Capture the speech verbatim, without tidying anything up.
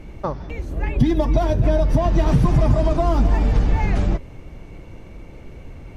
في مقاعد كانت فاضية على السفرة في رمضان.